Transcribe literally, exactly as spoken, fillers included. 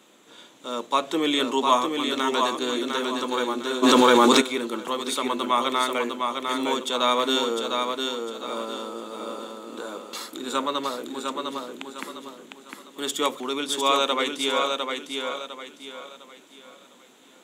பத்து மில்லியன் ரூபாய் நாங்கள் இதுக்கு இந்த இந்த முறை வந்து இந்த முறை ஒதுக்கி இருக்கின்றோம். இது சம்பந்தமாக நாங்கள் நாங்கள் அதாவது அதாவது இது சம்பந்தமாக இது சம்பந்தமாக இது சம்பந்தமாக மினிஸ்ட்ரி ஆஃப் குடிவில் சுகாதார வைத்திய வைத்திய வைத்திய